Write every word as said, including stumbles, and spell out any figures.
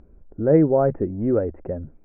Lay white at U eight again.